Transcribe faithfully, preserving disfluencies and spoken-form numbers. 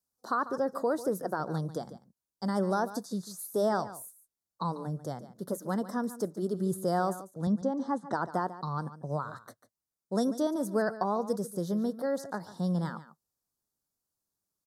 popular courses about LinkedIn. And I love to teach sales on LinkedIn because when it comes to B two B sales, LinkedIn has got that on lock. LinkedIn is where all the decision makers are hanging out.